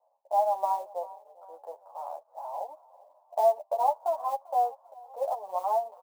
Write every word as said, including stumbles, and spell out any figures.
analyze it and group it for ourselves. And it also helps us get aligned